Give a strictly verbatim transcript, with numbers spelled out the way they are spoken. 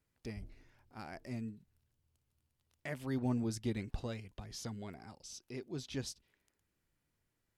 Dang. Uh, and everyone was getting played by someone else. It was just